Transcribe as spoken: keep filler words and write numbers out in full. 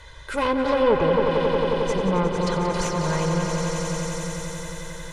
Grand lady, said Margaret, half smiling.